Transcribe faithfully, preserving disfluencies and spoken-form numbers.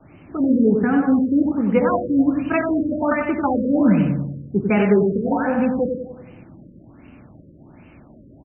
Disponibilizando um curso gratuito para quem se pode ficar doente. Espero deixar para você.